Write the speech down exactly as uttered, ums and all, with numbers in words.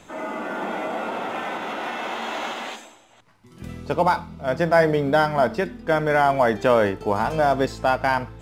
Chào các bạn, à, trên tay mình đang là chiếc camera ngoài trời của hãng Vestacam.